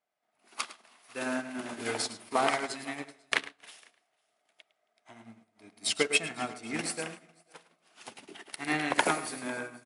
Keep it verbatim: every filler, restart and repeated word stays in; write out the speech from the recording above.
Then uh, there are some flyers in it, and the description, how to use them. And then it comes in a